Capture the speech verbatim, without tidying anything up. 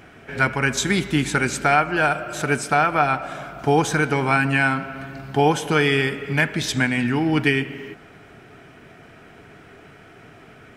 Da pored svih tih sredstava posredovanja postoje nepismeni ljudi